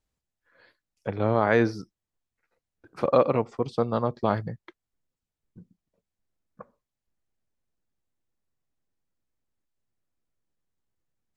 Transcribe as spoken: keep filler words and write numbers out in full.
اللي هو عايز في اقرب فرصة ان انا اطلع هناك.